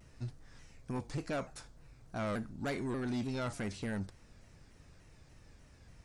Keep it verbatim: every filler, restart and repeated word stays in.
and we'll pick up our right where we're leaving off right here. And